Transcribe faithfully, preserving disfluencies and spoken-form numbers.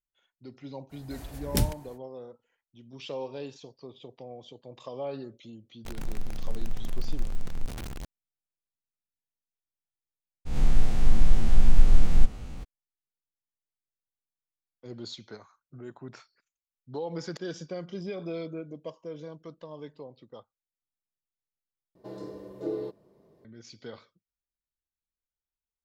de plus en plus de clients, d'avoir, heu, du bouche à oreille sur te sur ton sur ton travail et puis puis de de de travailler le plus possible. Eh beh, super. Bah, écoute, bon, mais c'était c'était un plaisir de de de partager un peu de temps avec toi, en tout cas. Eh beh, super.